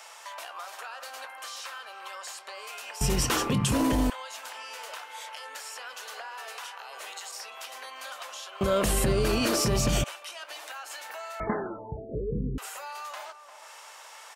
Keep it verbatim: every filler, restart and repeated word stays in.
Am I bright enough to shine in your spaces? Between the noise you hear and the sound you like, are we just sinking in the ocean of faces?